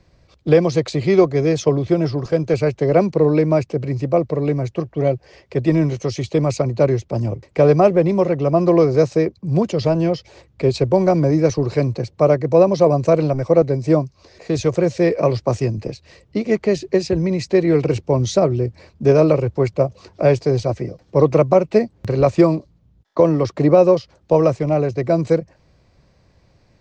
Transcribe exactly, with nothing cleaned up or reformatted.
Le hemos exigido que dé soluciones urgentes a este gran problema, este principal problema estructural que tiene nuestro sistema sanitario español. Que además venimos reclamándolo desde hace muchos años, que se pongan medidas urgentes para que podamos avanzar en la mejor atención que se ofrece a los pacientes y que, que es, es el Ministerio el responsable de dar la respuesta a este desafío. Por otra parte, en relación con los cribados poblacionales de cáncer,